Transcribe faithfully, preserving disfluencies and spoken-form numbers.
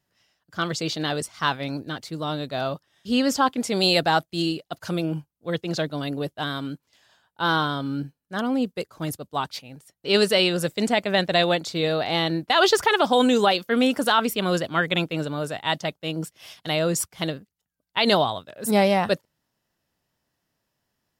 a conversation I was having not too long ago. He was talking to me about the upcoming, where things are going with um, um, not only Bitcoins, but blockchains. It was a it was a fintech event that I went to, and that was just kind of a whole new light for me, because obviously I'm always at marketing things, I'm always at ad tech things, and I always kind of, I know all of those. Yeah, yeah. But